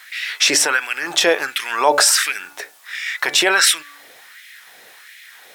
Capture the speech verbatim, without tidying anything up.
și să le mănânce într-un loc sfânt, căci ele sunt